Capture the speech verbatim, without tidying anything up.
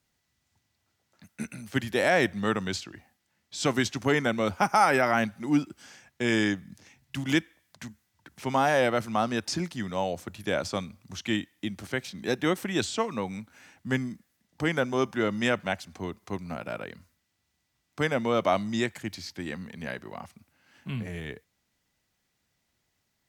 Fordi det er et murder mystery. Så hvis du på en eller anden måde, haha, jeg regnede den ud, øh, du er lidt, du, for mig er jeg i hvert fald meget mere tilgivende over for de der sådan, måske imperfection. Ja, det er jo ikke fordi, jeg så nogen, men på en eller anden måde bliver jeg mere opmærksom på, på dem, når jeg er derhjemme. På en eller anden måde er jeg bare mere kritisk derhjemme, end jeg er i biografen. Mm. Øh,